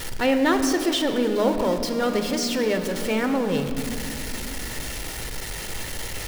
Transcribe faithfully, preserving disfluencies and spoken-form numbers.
I am not sufficiently local to know the history of the family.